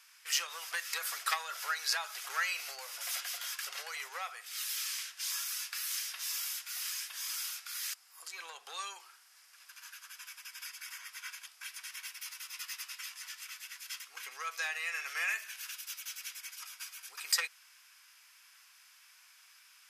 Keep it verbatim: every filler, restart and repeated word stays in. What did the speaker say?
Gives you a little bit different color. It brings out the grain more the more you rub it. Let's get a little blue. We can rub that in in a minute. We can take